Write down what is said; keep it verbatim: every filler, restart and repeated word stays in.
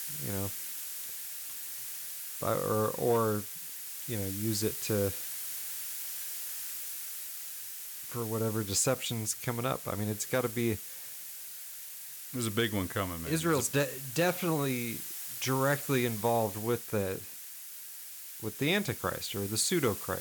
you know, or, or, you know, use it to, for whatever deception's coming up. I mean, it's got to be. There's a big one coming, man. Israel's de- definitely directly involved with the, with the Antichrist or the pseudo-Christ.